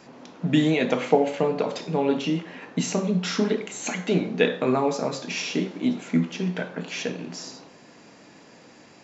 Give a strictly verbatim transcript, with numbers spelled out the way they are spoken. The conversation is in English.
Being at the forefront of technology is something truly exciting that allows us to shape its future directions.